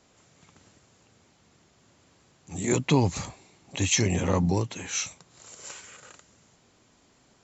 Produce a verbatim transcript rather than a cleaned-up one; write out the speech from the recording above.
ютуб ты че не работаешь